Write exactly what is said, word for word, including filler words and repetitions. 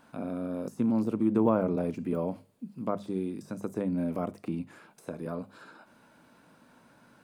Simon zrobił The Wire dla H B O, bardziej sensacyjny, wartki serial.